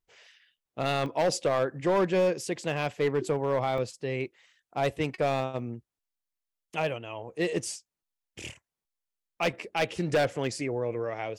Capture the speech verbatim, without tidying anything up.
Um, I'll start. Georgia, six and a half favorites over Ohio State. I think, um, I don't know. It, it's, I, I can definitely see a world where Ohio,